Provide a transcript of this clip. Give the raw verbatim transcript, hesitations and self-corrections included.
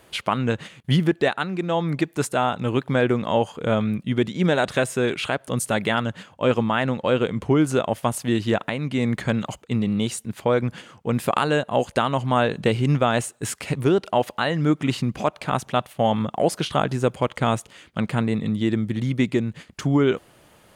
Spannende. Wie wird der angenommen? Gibt es da eine Rückmeldung auch ähm, über die E-Mail-Adresse? Schreibt uns da gerne eure Meinung, eure Impulse, auf was wir hier eingehen können, auch in den nächsten Folgen. Und für alle auch da nochmal der Hinweis, es wird auf allen möglichen Podcast-Plattformen ausgestrahlt, dieser Podcast. Man kann den in jedem beliebigen Tool